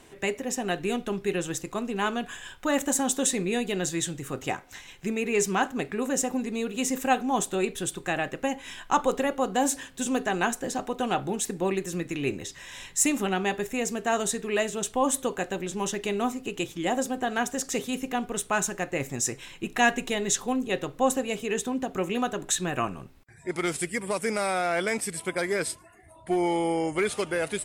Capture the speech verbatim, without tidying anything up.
πέτρες εναντίον των πυροσβεστικών δυνάμεων που έφτασαν στο σημείο για να σβήσουν τη φωτιά. Δημιουργίες ΜΑΤ με κλούβες έχουν δημιουργήσει φραγμό στο ύψος του Καράτεπέ, αποτρέποντας τους μετανάστες από το να μπουν στην πόλη της Μυτιλήνης. Σύμφωνα με απευθείας μετάδοση του Lesbos Post, το καταβλισμός ακενώθηκε και χιλιάδες μετανάστες ξεχύθηκαν προς πάσα κατεύθυνση. Οι κάτοικοι ανησυχούν για το πώς θα διαχειριστούν τα προβλήματα που ξημερώνουν. Η πυροσβεστική προσπαθεί να ελέγξει τις πυρκαγιές που βρίσκονται αυτή